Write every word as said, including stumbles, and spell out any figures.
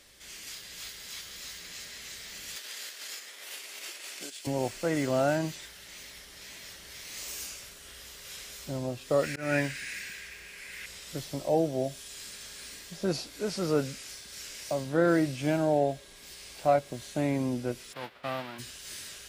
There's some little fadey lines. And I'm going to start doing just an oval. This is this is a a very general type of seam that's so common.